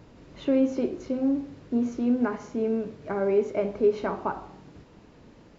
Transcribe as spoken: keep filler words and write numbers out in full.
Shui Tit Sing Nissim Nassim Adis and Tay Seow Huah